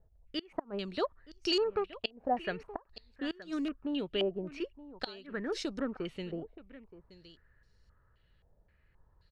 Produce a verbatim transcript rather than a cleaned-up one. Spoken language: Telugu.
ఈ సమయంలో క్లీన్టెక్ ఇన్ఫ్రా సంస్థ ఈ యూనిట్ ని ఉపయోగించి కాలువను శుభ్రం చేసింది.